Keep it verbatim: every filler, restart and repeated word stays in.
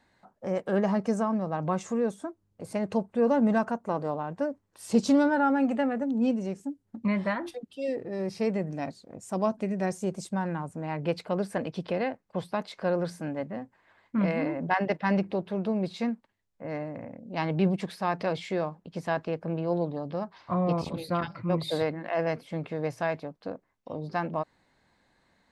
E, öyle herkes almıyorlar. Başvuruyorsun. E, seni topluyorlar, mülakatla alıyorlardı. Seçilmeme rağmen gidemedim. Niye diyeceksin? Neden? Çünkü e, şey dediler. Sabah dedi dersi yetişmen lazım. Eğer geç kalırsan iki kere kurstan çıkarılırsın dedi. Hı hı. E, ben de Pendik'te oturduğum için e, yani bir buçuk saati aşıyor. iki saate yakın bir yol oluyordu. Aa, Yetişme imkanı yoktu uzakmış. benim. Evet çünkü vesayet yoktu. O yüzden